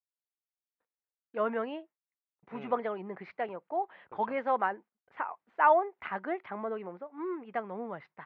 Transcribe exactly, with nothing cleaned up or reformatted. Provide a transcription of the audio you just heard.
열 명이 음. 부주방장으로 있는 그 식당이었고 그쵸. 거기에서 만 사 싸온 닭을 장만옥이 먹으면서 "음 이 닭 너무 맛있다."